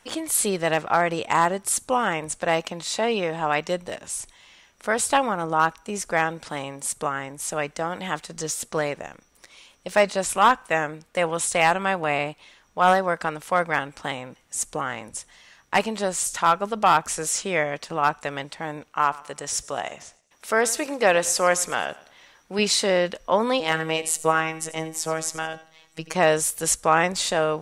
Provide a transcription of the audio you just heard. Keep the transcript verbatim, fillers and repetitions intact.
You can see that I've already added splines, but I can show you how I did this. First, I want to lock these ground plane splines so I don't have to display them. If I just lock them, they will stay out of my way while I work on the foreground plane splines. I can just toggle the boxes here to lock them and turn off the displays. First, we can go to source mode. We should only animate splines in source mode because the splines show